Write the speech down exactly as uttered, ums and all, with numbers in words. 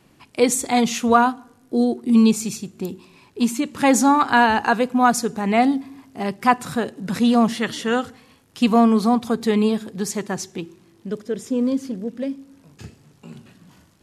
Est-ce un choix ou une nécessité? Ici présent euh, avec moi à ce panel, euh, quatre brillants chercheurs qui vont nous entretenir de cet aspect. Docteur Siné, s'il vous plaît.